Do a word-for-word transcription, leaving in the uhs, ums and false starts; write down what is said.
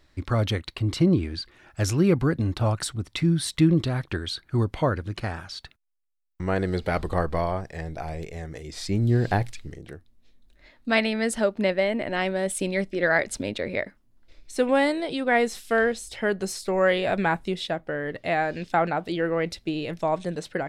The project continues as Leah Britton talks with two student actors who are part of the cast. My name is Babakar Ba, and I am a senior acting major. My name is Hope Niven, and I'm a senior theater arts major here. So when you guys first heard the story of Matthew Shepard and found out that you were going to be involved in this production,